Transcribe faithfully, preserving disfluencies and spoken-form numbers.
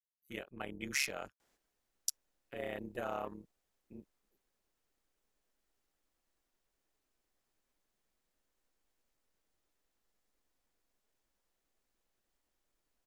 yeah, minutia. And um,